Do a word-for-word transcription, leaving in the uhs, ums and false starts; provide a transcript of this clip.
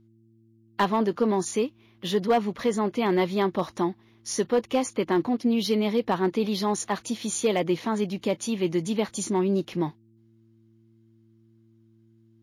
Avant de commencer, je dois vous présenter un avis important. Ce podcast est un contenu généré par intelligence artificielle à des fins éducatives et de divertissement uniquement.